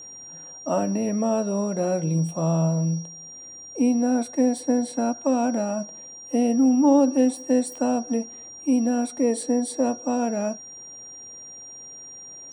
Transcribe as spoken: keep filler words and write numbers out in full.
Anem a adorar l'infant. I nasqué sense parat en un modest estable, i nasqué sense parat